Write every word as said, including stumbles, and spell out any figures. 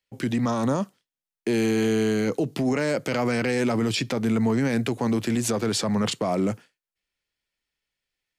più di mana, eh, oppure per avere la velocità del movimento quando utilizzate le Summoner Spell.